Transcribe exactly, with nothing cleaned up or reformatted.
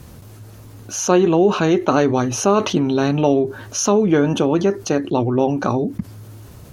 細佬喺大圍沙田嶺路收養左一隻流浪狗